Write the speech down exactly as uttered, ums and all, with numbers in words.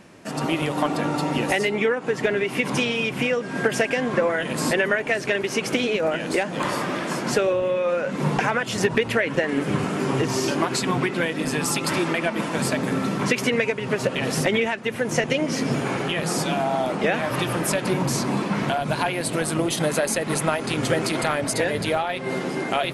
Video content, yes. And in Europe it's going to be fifty field per second, or yes. In America it's going to be sixty, or yes, yeah. Yes. So how much is the bit rate then? It's the maximum bit rate is uh, sixteen megabit per second. sixteen megabit per second. Yes. And you have different settings? Yes. Uh, yeah. We have different settings. Uh, the highest resolution, as I said, is nineteen twenty times ten eighty i. Uh,